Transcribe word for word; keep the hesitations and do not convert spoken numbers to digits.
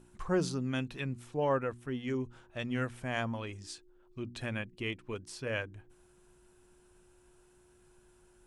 imprisonment in Florida for you and your families," Lieutenant Gatewood said.